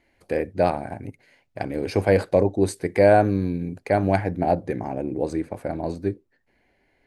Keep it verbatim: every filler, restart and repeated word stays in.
تعدها يعني. يعني شوف هيختاروك وسط كام كام واحد مقدم على الوظيفة، فاهم قصدي؟